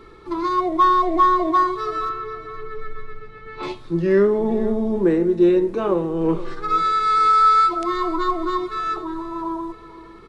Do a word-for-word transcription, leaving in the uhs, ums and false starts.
You maybe didn't go.